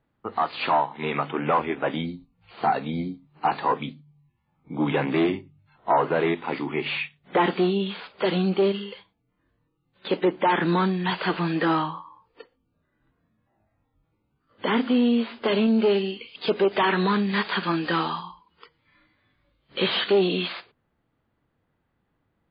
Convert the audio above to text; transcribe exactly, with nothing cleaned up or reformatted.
از شاه نعمت الله ولی سعدی عطابی. گوینده آذر پژوهش. دردیست در این دل که به درمان نتوان داد، دردیست در این دل که به درمان نتوان داد. عشقیست